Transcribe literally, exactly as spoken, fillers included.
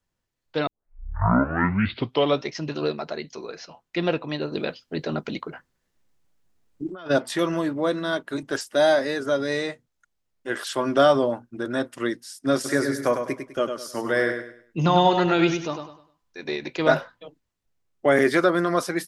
pero no he visto todas las de acción de Duro de Matar y todo eso. ¿Qué me recomiendas de ver ahorita una película? Una de acción muy buena que ahorita está es la de El Soldado de Netflix. No sé si has visto TikTok sobre... No, no, no he visto. ¿De, de, de qué va? Pues yo también nomás he visto